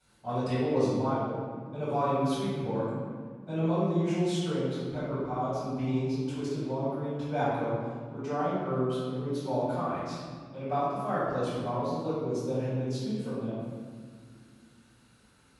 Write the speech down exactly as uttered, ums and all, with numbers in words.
On the table was a Bible, and a volume of Swedenborg, and among the usual strings of pepper pods and beans and twisted long green tobacco were drying herbs and roots of all kinds, and about the fireplace were bottles of liquids that had been stewed from them.